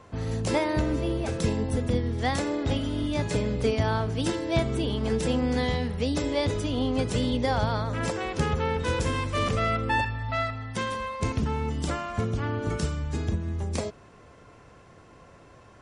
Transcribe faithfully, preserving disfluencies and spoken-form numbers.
Vem vet inte du, vem vet inte jag. Vi vet ingenting nu, vi vet inget idag.